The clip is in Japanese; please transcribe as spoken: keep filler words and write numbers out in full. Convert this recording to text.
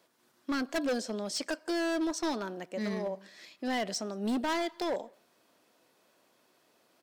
まあ多分その視覚もそうなんだけど、うん、いわゆるその見栄えと